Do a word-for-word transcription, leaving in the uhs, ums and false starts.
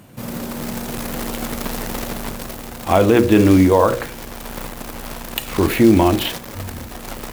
I lived in New York for a few months,